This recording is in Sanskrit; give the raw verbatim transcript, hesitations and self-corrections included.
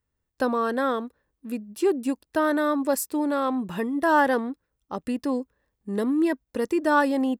उत्तमानां विद्युद्युक्तानां वस्तूनां भण्डारम्, अपि तु नम्यप्रतिदायनीति।